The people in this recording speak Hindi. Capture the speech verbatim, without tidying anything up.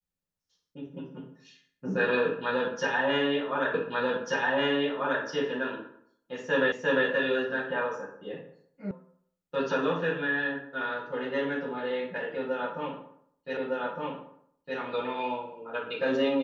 जरूर, मतलब चाय और मतलब चाय और अच्छी फिल्म, इससे इससे बेहतर योजना क्या हो सकती है। तो चलो फिर मैं अ, थोड़ी देर में तुम्हारे घर के उधर आता हूँ, फिर उधर आता हूँ, फिर हम दोनों मतलब निकल जाएंगे।